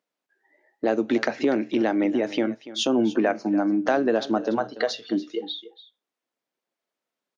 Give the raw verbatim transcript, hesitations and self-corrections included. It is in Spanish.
La duplicación y la mediación son un pilar fundamental de las matemáticas egipcias.